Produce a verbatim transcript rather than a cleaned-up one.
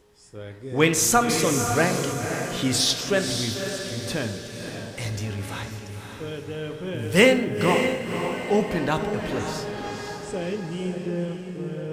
When Samson drank, his strength returned and he revived. Then God opened up a place.